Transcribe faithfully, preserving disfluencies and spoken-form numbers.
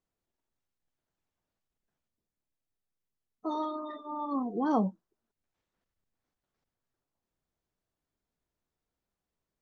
哦，哇哦，